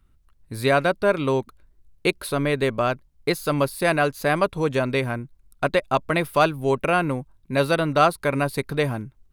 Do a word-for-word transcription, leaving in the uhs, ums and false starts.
ਜ਼ਿਆਦਾਤਰ ਲੋਕ ਇੱਕ ਸਮੇਂ ਦੇ ਬਾਅਦ ਇਸ ਸਮੱਸਿਆ ਨਾਲ ਸਹਿਮਤ ਹੋ ਜਾਂਦੇ ਹਨ ਅਤੇ ਆਪਣੇ ਫਲ ਵੋਟਰਾਂ ਨੂੰ ਨਜ਼ਰਅੰਦਾਜ਼ ਕਰਨਾ ਸਿੱਖਦੇ ਹਨ।